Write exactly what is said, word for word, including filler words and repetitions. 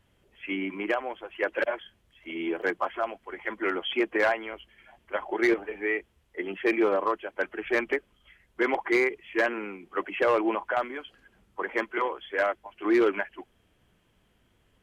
Si miramos hacia atrás, si repasamos, por ejemplo, los siete años transcurridos desde el incendio de Rocha hasta el presente, vemos que se han propiciado algunos cambios. Por ejemplo, se ha construido una estructura